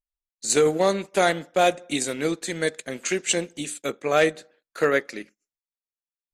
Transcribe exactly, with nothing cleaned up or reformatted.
The one-time pad is an ultimate encryption if applied correctly.